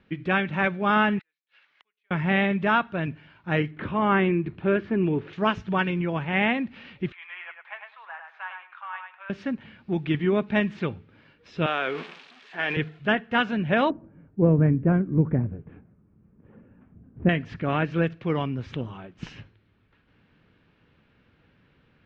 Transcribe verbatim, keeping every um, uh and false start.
If you don't have one, put your hand up and a kind person will thrust one in your hand. If you need a pencil, that same kind person will give you a pencil. So, and if that doesn't help, well then don't look at it. Thanks guys, let's put on the slides.